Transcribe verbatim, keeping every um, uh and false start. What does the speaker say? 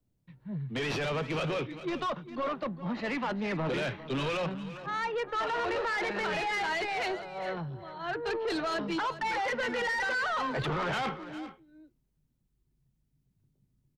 मेरी शराफत की बात बोल। ये तो गौरव तो बहुत शरीफ आदमी है भाभी। तुम बोलो। हाँ ये दोनों हमें मारे पे ले आए थे। मार तो खिलवा दी। पैसे तो दिला दो।